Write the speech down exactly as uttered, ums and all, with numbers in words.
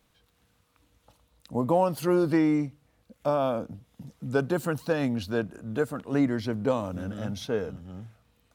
We're going through the uh, the different things that different leaders have done and, mm-hmm. and said. Mm-hmm.